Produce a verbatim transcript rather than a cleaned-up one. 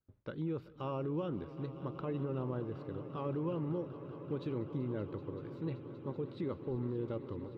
イーオーエスアールワン ですね。まあ、仮の名前ですけど、アールワン ももちろん気になるところですね。まあ、こっちが本命だと思う。